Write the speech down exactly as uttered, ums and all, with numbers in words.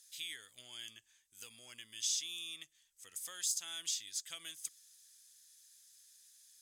here on The Morning Machine. For the first time, she is coming through.